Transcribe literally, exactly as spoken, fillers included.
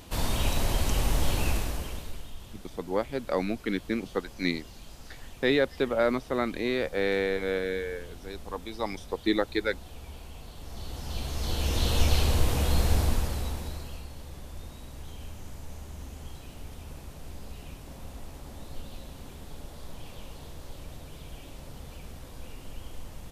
قصاد واحد او ممكن اتنين قصاد اتنين. هي بتبقى مثلا ايه آه زي ترابيزه مستطيله كده.